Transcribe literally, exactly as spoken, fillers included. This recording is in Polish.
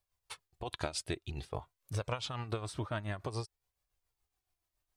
Podcasty Info. Zapraszam do słuchania pozostałych